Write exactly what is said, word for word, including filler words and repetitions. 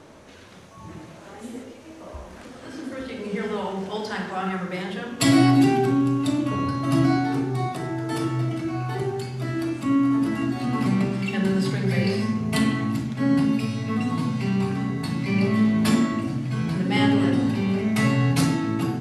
Listen first, you can hear a little old-time clawhammer banjo. And then the string bass.